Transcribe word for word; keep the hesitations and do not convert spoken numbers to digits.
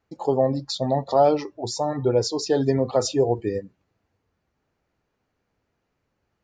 revendique son ancrage au sein de la social-démocratie européenne.